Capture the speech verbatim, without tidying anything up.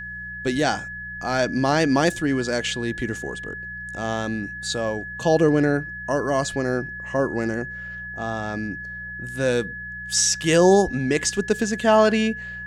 but yeah, I, my my three was actually Peter Forsberg. Um, so Calder winner, Art Ross winner, Hart winner. Um, the skill mixed with the physicality